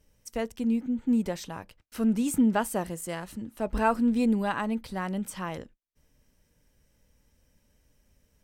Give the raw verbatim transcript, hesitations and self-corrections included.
Es fällt genügend Niederschlag. Von diesen Wasserreserven verbrauchen wir nur einen kleinen Teil.